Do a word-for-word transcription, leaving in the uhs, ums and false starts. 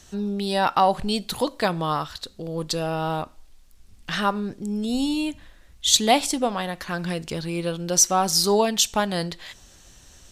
mir auch nie Druck gemacht oder haben nie schlecht über meine Krankheit geredet und das war so entspannend.